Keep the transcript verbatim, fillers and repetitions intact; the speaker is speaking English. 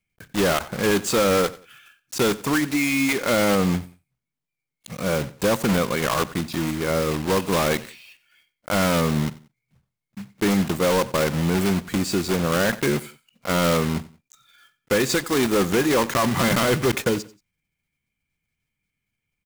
Yeah, it's a it's a three D, um, uh, definitely R P G, uh, roguelike, um, being developed by Moving Pieces Interactive. Um, basically, the video caught my eye because